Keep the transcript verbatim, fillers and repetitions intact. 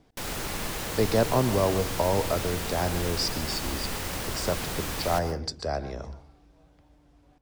They get on well with all other danio species except the giant danio.